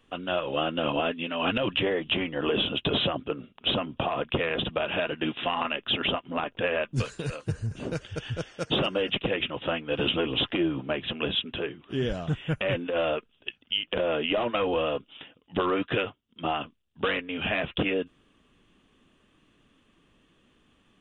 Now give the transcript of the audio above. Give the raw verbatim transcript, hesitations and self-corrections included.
I know, I know. I, you know, I know Jerry Junior listens to something, some podcast about how to do phonics or something like that, but uh, some educational thing that his little school makes him listen to. Yeah. And uh, y- uh, y'all know uh, Veruca, my brand new half kid.